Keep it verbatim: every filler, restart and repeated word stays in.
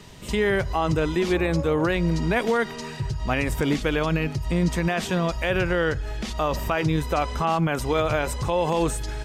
here on the Leave It in the Ring network. My name is Felipe Leon, international editor of fight news dot com, as well as co-host